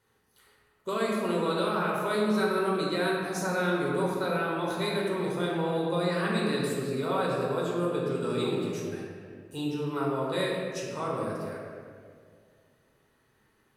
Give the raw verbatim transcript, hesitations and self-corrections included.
گاهی خانواده‌ها حرفایی میزنن و میگن پسرم یا دخترم ما خیرتو میخوایم و گاهی همین دلسوزی ها ازدواج رو به جدایی میکشونه. اینجور مواقع چیکار باید کرد؟